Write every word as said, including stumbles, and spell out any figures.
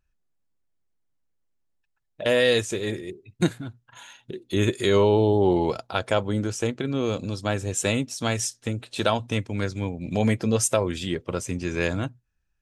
É, cê- e- eu acabo indo sempre no- nos mais recentes, mas tem que tirar um tempo mesmo, um momento nostalgia, por assim dizer, né?